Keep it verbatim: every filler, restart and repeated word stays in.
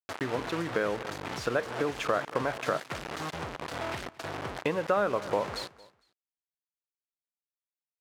If we want to rebuild, select Build Track from F track. In a dialog box,